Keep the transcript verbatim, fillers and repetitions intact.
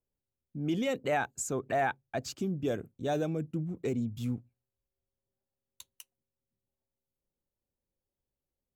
Miliyan ɗaya sau ɗaya a cikin biyar ya zama dubu ɗari biyu.